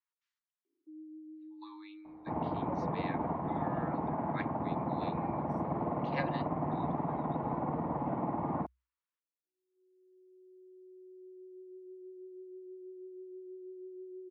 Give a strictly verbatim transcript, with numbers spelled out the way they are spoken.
Following the Kingsman are the Blackwing Wings cabinet off-road.